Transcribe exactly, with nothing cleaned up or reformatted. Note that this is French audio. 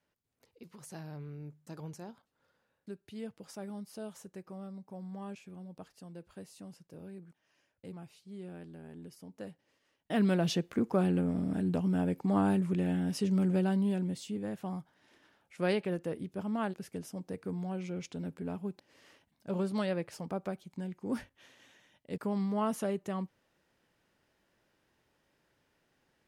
Et pour sa, ta grande sœur ? Le pire pour sa grande sœur, c'était quand même quand moi, je suis vraiment partie en dépression, c'était horrible. Et ma fille, elle, elle le sentait. Elle me lâchait plus, quoi. Elle, elle dormait avec moi, elle voulait, si je me levais la nuit, elle me suivait. Enfin, je voyais qu'elle était hyper mal parce qu'elle sentait que moi, je, je tenais plus la route. Heureusement, il y avait que son papa qui tenait le coup. Et quand moi, ça a été un